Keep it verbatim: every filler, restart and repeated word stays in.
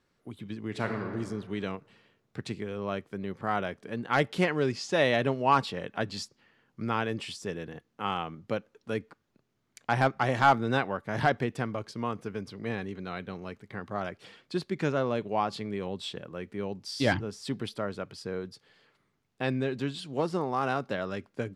we could be, we were talking about reasons we don't particularly like the new product, and I can't really say I don't watch it. I just I'm not interested in it. Um, but like I have I have the network. I, I pay ten bucks a month to Vince McMahon, even though I don't like the current product, just because I like watching the old shit, like the old yeah. the Superstars episodes. And there, there just wasn't a lot out there. Like the